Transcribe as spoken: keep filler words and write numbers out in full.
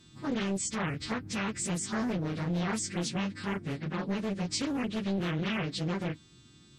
Nine star talked to Access Hollywood on the Oscars red carpet about whether the two were giving their marriage another